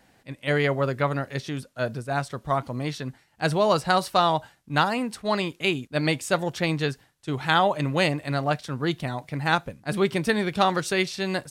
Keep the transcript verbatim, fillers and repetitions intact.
an area where the governor issues a disaster proclamation, as well as House File nine twenty-eight that makes several changes to how and when an election recount can happen. As we continue the conversation,